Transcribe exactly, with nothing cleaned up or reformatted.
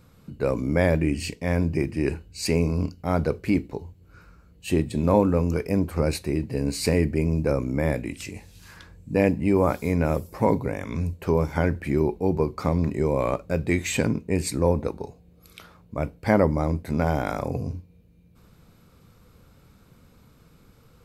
The marriage ended, seeing other people. She's no longer interested in saving the marriage. That you are in a program to help you overcome your addiction is laudable. But paramount now